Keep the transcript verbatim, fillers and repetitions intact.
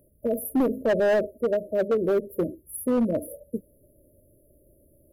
Hazme el favor de bajar de leche, zumo